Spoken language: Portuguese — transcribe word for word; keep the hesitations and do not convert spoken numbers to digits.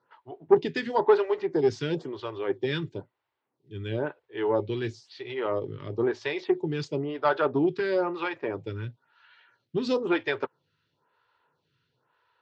Porque teve uma coisa muito interessante nos anos oitenta, né? Eu adolesci, a adolescência e começo da minha idade adulta é anos oitenta, né? Nos anos oitenta